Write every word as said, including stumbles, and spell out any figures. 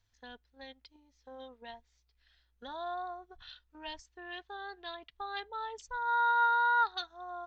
aplenty, so rest, love, rest through the night by my side.